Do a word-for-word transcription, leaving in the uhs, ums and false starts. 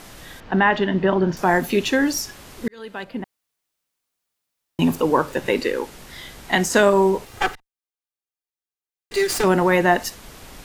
imagine and build inspired futures, really by connecting of the work that they do. And so do so in a way that